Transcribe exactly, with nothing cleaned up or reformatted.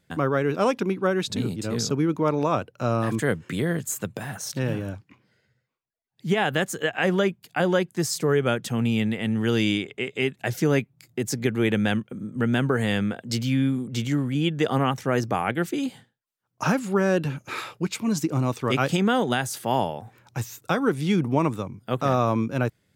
my writers. I like to meet writers too, Me you know, too. So we would go out a lot. Um, After a beer, it's the best. Yeah, yeah. Yeah, that's I like I like this story about Tony, and and really it, it I feel like it's a good way to mem- remember him. Did you did you read the unauthorized biography? I've read which one is the unauthorized? It I, came out last fall. I th- I reviewed one of them. Okay, um, and I